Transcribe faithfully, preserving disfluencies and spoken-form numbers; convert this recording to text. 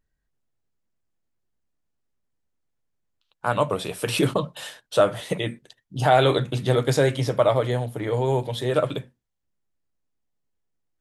Ah, no, pero si es frío. O sea, eh, ya lo, ya lo que sea de quince para abajo ya es un frío considerable.